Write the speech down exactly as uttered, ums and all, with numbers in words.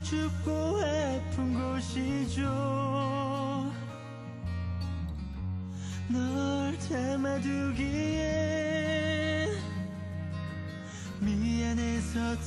춥고 아픈 곳이죠. 널 담아두기에 미안해서